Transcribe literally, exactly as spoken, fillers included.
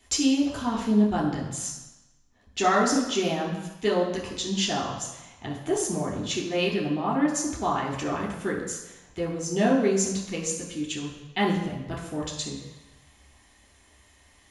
Tea and coffee in abundance. Jars of jam filled the kitchen shelves, and if this morning she laid in a moderate supply of dried fruits, there was no reason to face the future with anything but fortitude.